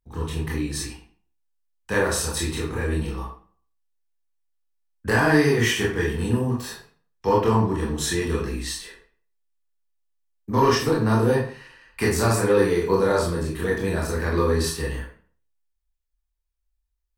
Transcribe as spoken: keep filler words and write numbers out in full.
Putin krízy. Teraz sa cítil previnilo. Dá jej ešte päť minút, potom bude musieť odísť. Bolo štvrť na dve, keď zazrel jej odraz medzi kvetmi na zrkadlovej stene.